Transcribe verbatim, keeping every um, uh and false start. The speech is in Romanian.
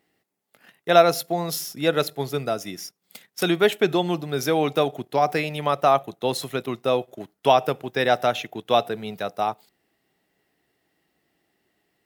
El a răspuns, el răspunzând a zis: să-L iubești pe Domnul Dumnezeul tău cu toată inima ta, cu tot sufletul tău, cu toată puterea ta și cu toată mintea ta.